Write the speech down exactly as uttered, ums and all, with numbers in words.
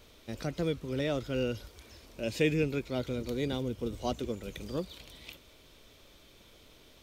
கட்டமைப்புகளை அவர்கள் செய்து கொண்டிருக்கிறார்கள் என்பதை நாம் இப்பொழுது பார்த்து கொண்டிருக்கின்றோம்.